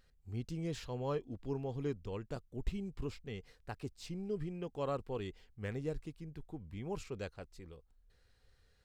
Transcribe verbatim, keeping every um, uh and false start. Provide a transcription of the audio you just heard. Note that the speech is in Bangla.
মিটিংয়ের সময় উপরমহলের দলটা কঠিন প্রশ্নে তাকে ছিন্নভিন্ন করার পরে ম্যানেজারকে কিন্তু খুব বিমর্ষ দেখাচ্ছিল।